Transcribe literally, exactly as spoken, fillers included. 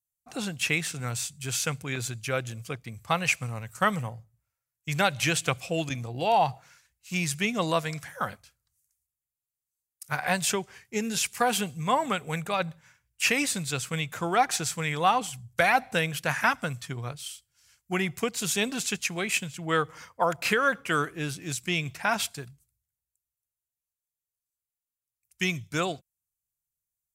God doesn't chasten us just simply as a judge inflicting punishment on a criminal. He's not just upholding the law. He's being a loving parent. And so in this present moment, when God chastens us, when he corrects us, when he allows bad things to happen to us, when he puts us into situations where our character is, is being tested, being built,